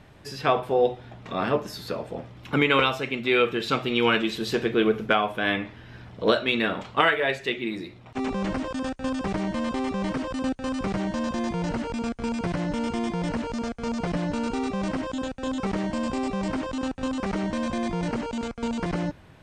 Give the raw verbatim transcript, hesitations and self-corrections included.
this is helpful. Uh, I hope this was helpful. Let me know what else I can do. If there's something you want to do specifically with the Baofeng, let me know. Alright guys, take it easy.